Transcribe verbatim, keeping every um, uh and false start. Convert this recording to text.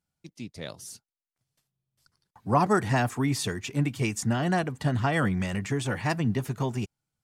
Details. Robert Half research indicates nine out of ten hiring managers are having difficulty